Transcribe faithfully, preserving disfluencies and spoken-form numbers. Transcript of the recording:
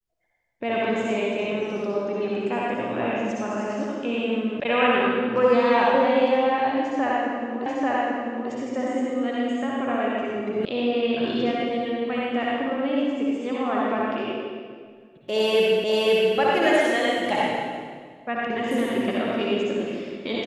pero pensé que justo todo tenía que picar, pero a veces pasa eso. Em, pero bueno, voy a, voy a ir a listar como, a estar como, es que estoy haciendo una lista para ver qué es lo que, eh, y ya teniendo en cuenta, ¿cómo me dijiste que se llamaba el parque? Eh, eh, Parque Nacional Tikal. Parque Nacional Tikal, ok, listo.